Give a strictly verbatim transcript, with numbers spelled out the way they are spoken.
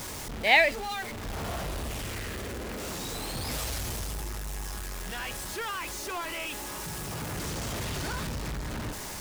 There it is. Nice try, Shorty!